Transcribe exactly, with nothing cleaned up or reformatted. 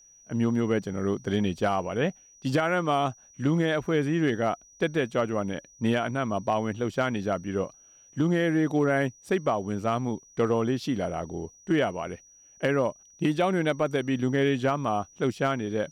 အမျိုးမျိုးပဲကျွန်တော်တို့သတင်းတွေကြားရပါတယ်ဒီကြားထဲမှာလူငယ်အဖွဲ့အစည်းတွေကတက်တက်ကြွကြွနဲ့နေရာအနှံ့မှာပါဝင်လှုပ်ရှားနေကြပြီးတော့လူငယ်တွေကိုယ်တိုင်စိတ်ပါဝင်စားမှုတော်တော်လေးရှိလာတာကိုတွေ့ရပါတယ်အဲ့တော့ဒီအကြောင်းတွေနဲ့ပတ်သက်ပြီးလူငယ်တွေကြားမှာလှုပ်ရှားနေတဲ့